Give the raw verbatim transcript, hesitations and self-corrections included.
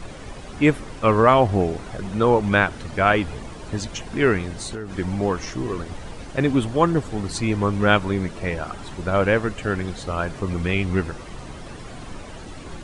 If Araujo had no map to guide him, his experience served him more surely, and it was wonderful to see him unraveling the chaos without ever turning aside from the main river.